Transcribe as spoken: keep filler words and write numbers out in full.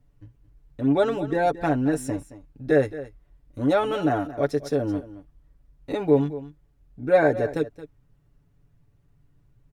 Mboa no mu biara pan ne se dɛ nyaw no na ɔkyekyere no. Mbom, bra gyata